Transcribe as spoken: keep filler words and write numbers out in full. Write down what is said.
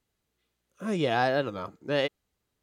Uh, yeah, I, I don't know.